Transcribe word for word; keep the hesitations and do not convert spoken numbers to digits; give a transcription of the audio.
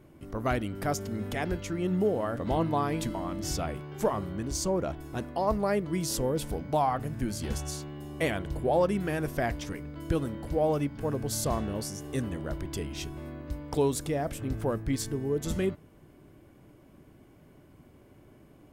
providing custom cabinetry and more from online to on-site. From Minnesota, an online resource for log enthusiasts. And Quality Manufacturing, building quality portable sawmills is in their reputation. Closed captioning for A Piece of the Woods was made